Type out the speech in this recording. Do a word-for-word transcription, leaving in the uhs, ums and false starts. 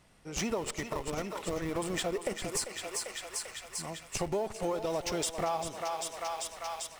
židovský problém, ktorí rozmýšľali eticky. No, čo Boh povedal a čo je správne.